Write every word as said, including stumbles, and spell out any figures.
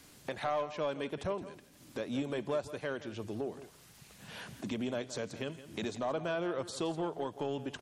And how shall I make atonement, that you may bless the heritage of the Lord? The Gibeonite said to him, It is not a matter of silver or gold between